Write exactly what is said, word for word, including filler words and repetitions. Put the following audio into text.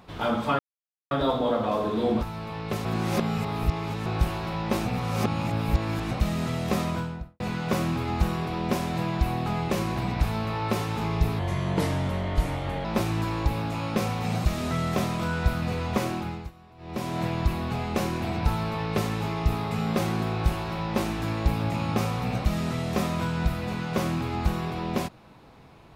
and find out more about the Loma.